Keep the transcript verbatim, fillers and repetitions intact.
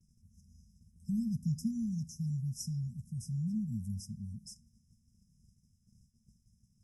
However, continuing the trend we've seen across a number of recent months,